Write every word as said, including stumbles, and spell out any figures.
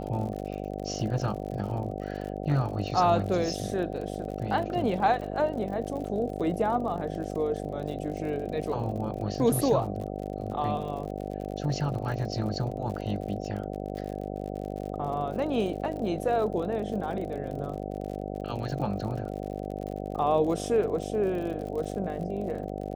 后洗个澡，然后又要回去上晚自习。啊，对，是的，是的。哎，那你还哎，你还中途回家吗？还是说什么？你就是那种哦，我我是住校的。啊、嗯，住校的话就只有周末可以回家。啊，那你哎，你在国内是哪里的人呢？啊，我是广州的。啊，我是我是我是南京人。